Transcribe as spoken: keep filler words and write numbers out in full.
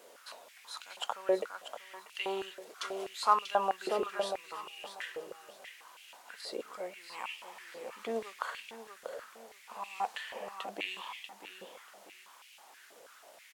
scratch cards. They, they, some of them will be some of them will be let's see right now. Do look, do look a lot to be, to be